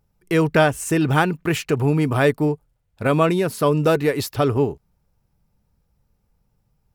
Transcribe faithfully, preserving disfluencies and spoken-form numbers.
एउटा सिल्भान पृष्ठभूमि भएको रमणीय सौन्दर्य स्थल हो।